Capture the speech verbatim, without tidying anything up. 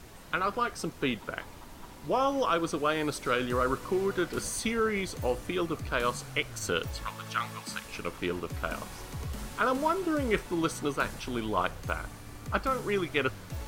and I'd like some feedback. While I was away in Australia, I recorded a series of Field of Chaos excerpts from the jungle section of Field of Chaos, and I'm wondering if the listeners actually like that. I don't really get a